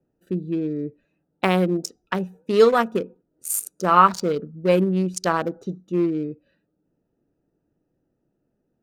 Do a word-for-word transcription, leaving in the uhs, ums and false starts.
for you, and I feel like it started when you started to do